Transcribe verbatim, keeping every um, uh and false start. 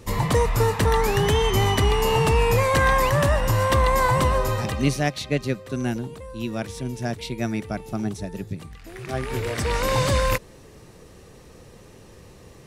అగ్ని సాక్షిగా చెప్తున్నాను, ఈ వర్షం సాక్షిగా మీ పర్ఫార్మెన్స్ అదిరిపోయింది.